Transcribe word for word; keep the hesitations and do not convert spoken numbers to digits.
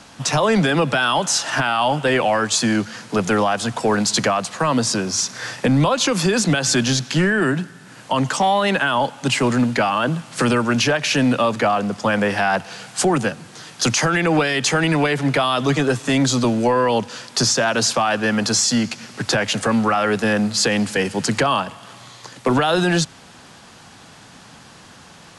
telling them about how they are to live their lives in accordance to God's promises. And much of his message is geared on calling out the children of God for their rejection of God and the plan they had for them. So turning away, turning away from God, looking at the things of the world to satisfy them and to seek protection from, rather than staying faithful to God. But rather than just